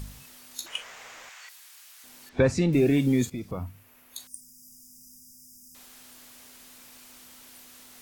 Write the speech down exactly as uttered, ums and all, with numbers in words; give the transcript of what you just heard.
Person they read newspaper.